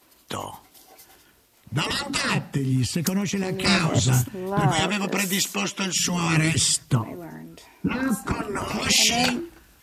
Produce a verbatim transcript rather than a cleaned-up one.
Domandategli se conosce la causa per cui avevo predisposto il suo arresto. La conosci?